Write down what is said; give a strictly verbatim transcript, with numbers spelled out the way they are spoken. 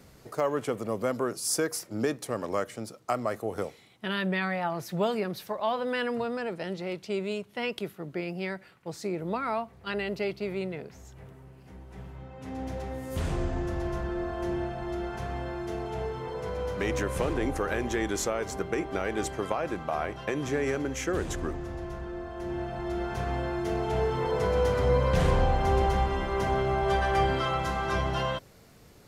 Coverage of the November sixth midterm elections. I'm Michael Hill. And I'm Mary Alice Williams. For all the men and women of N J T V, thank you for being here. We'll see you tomorrow on N J T V News. Major funding for N J Decides Debate Night is provided by N J M Insurance Group.